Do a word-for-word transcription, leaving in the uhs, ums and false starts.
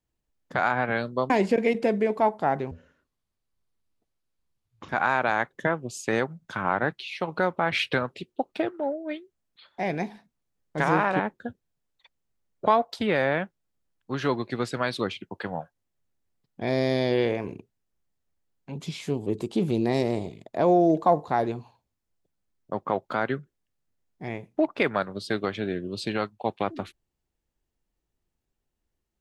Caramba, Ah, joguei também o Calcário. caraca, você é um cara que joga bastante Pokémon, hein? É, né? Fazer o quê? Caraca, qual que é o jogo que você mais gosta de Pokémon? É... Deixa eu ver, tem que ver, né? É o Calcário. É o Calcário? É. Por que, mano, você gosta dele? Você joga em qual plataforma?